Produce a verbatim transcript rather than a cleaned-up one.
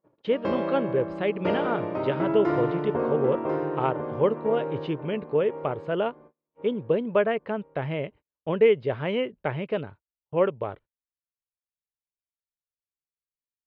ᱪᱮᱫ ᱱᱚᱝᱠᱟᱱ ᱳᱭᱮᱵᱥᱟᱭᱤᱴ ᱢᱮᱱᱟᱜᱼᱟ ᱡᱟᱦᱟᱸ ᱫᱚ ᱯᱚᱡᱤᱴᱤᱵᱷ ᱠᱷᱚᱵᱚᱨ ᱟᱨ ᱦᱚᱲ ᱠᱚᱣᱟᱜ ᱮᱪᱤᱵᱷᱢᱮᱱᱴ ᱠᱚᱭ ᱯᱟᱨᱥᱟᱞᱟ? ᱤᱧ ᱵᱟᱹᱧ ᱵᱟᱰᱟᱭ ᱠᱟᱱ ᱛᱟᱦᱮᱸ ᱚᱸᱰᱮ ᱡᱟᱦᱟᱸᱭᱮ ᱛᱟᱦᱮᱸ ᱠᱟᱱᱟ ᱾ ᱦᱚᱲ ᱵᱟᱨ